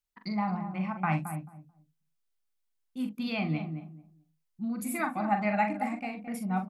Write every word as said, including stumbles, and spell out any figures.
la bandeja paisa. Y tiene muchísimas cosas. De verdad que te vas a quedar impresionado